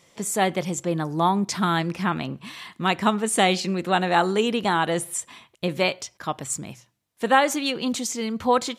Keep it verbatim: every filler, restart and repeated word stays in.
Episode that has been a long time coming. My conversation with one of our leading artists, Yvette Coppersmith. For those of you interested in portraiture